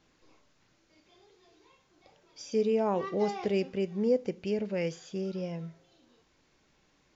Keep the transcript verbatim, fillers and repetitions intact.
сериал острые предметы первая серия